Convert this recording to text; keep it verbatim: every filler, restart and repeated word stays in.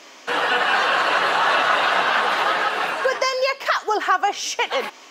But then your cat will have a shitting.